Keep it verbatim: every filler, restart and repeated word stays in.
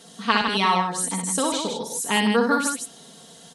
happy hours and socials and rehearsals.